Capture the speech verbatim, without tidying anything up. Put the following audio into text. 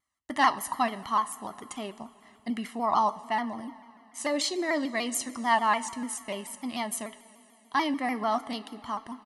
But that was quite impossible at the table, and before all the family, so she merely raised her glad eyes to his face and answered, "I am very well, thank you, Papa."